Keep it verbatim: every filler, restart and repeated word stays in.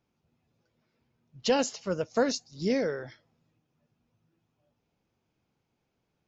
Just for the first year.